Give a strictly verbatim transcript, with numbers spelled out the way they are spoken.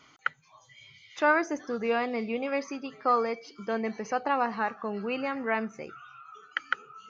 Travers estudió en el University College, donde empezó a trabajar con William Ramsay.